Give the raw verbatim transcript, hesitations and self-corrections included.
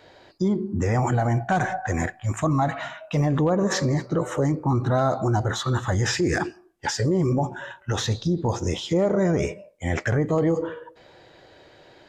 Y debemos lamentar, tener que informar, que en el lugar del siniestro fue encontrada una persona fallecida. Y asimismo, los equipos de G R D en el territorio